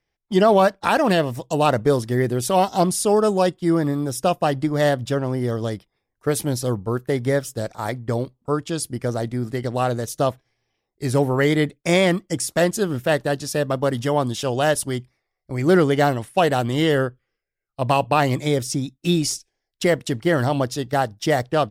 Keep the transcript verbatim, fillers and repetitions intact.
You know what? I don't have a lot of bills, Gary, either. So I'm sort of like you. And in the stuff I do have generally are like Christmas or birthday gifts that I don't purchase because I do think a lot of that stuff is overrated and expensive. In fact, I just had my buddy Joe on the show last week, and we literally got in a fight on the air about buying an A F C East championship gear and how much it got jacked up.